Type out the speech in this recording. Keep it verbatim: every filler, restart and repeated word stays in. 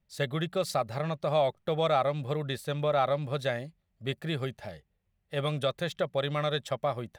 ସେଗୁଡ଼ିକ ସାଧାରଣତଃ ଅକ୍ଟୋବର ଆରମ୍ଭରୁ ଡିସେମ୍ବର ଆରମ୍ଭ ଯାଏଁ ବିକ୍ରି ହୋଇଥାଏ ଏବଂ ଯଥେଷ୍ଟ ପରିମାଣରେ ଛପା ହୋଇଥାଏ ।